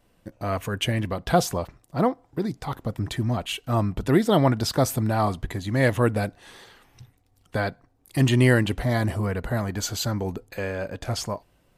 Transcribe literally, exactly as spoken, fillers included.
uh, for a change about Tesla. I don't really talk about them too much. Um, but the reason I want to discuss them now is because you may have heard that that engineer in Japan who had apparently disassembled a, a Tesla